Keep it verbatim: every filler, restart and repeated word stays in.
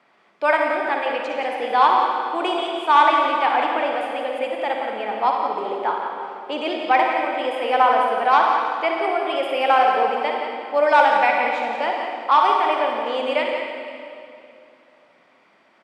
தொடர்ந்து தன்னை வெற்றி பெற செய்தால் குடிநீர், சாலை உள்ளிட்ட அடிப்படை வசதிகள் செய்து தரப்படும் என வாக்குறுதி அளித்தார். இதில் வடக்கு ஒன்றிய செயலாளர் சிவராஜ், தெற்கு ஒன்றிய செயலாளர் கோவிந்தன், பொருளாளர் பேட்டரி சங்கர், அவைத்தலைவர் முனியந்திரன்,